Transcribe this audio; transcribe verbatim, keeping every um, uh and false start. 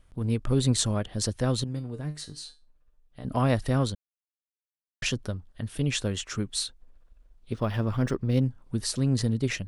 when the opposing side has a thousand men with axes, and I a thousand, rush at them and finish those troops. If I have a hundred men with slings in addition,